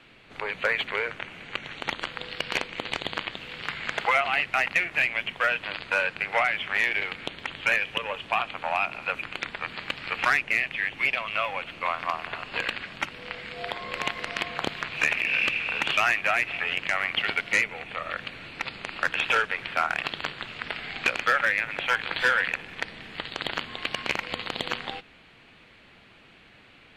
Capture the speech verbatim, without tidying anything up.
we're faced with? Well, I, I do think, Mister President, that it'd be wise for you to say as little as possible. I, the, the, the frank answer is we don't know what's going on out there. The, the signs I see coming through the cables are, are disturbing signs. It's a very uncertain period.